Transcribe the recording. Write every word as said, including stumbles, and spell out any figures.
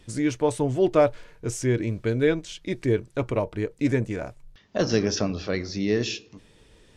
dias possam voltar a ser independentes e ter a própria identidade. A desagradação de freguesias